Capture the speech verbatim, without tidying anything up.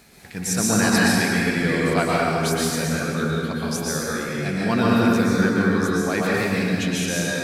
Can someone ask me to make a video of five hours things I've never heard in couples therapy? And one of the things I remember was the wife came in and she said,